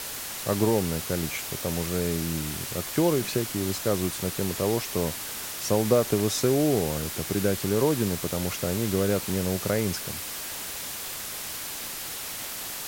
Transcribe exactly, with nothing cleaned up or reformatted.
огромное количество. Там уже и актеры всякие высказываются на тему того, что солдаты ВСУ — это предатели Родины, потому что они говорят не на украинском.